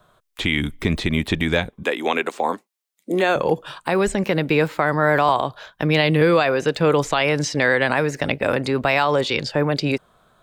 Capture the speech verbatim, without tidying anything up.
to continue to do that, that you wanted to farm? No, I wasn't going to be a farmer at all. I mean, I knew I was a total science nerd and I was going to go and do biology. And so I went to U